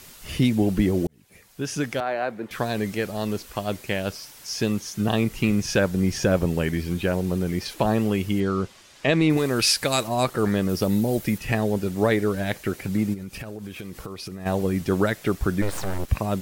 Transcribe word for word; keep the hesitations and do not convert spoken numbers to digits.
he will be awake. This is a guy I've been trying to get on this podcast since nineteen seventy-seven, ladies and gentlemen, and he's finally here. Emmy winner Scott Aukerman is a multi-talented writer, actor, comedian, television personality, director, producer, and podcast